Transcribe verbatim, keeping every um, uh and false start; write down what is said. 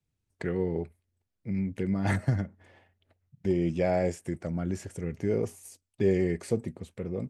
Creo un tema de ya este, tamales extrovertidos, de exóticos, perdón.